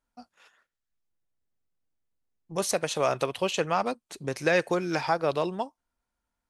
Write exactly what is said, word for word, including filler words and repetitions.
بص يا باشا بقى، انت بتخش المعبد بتلاقي كل حاجة ضلمة.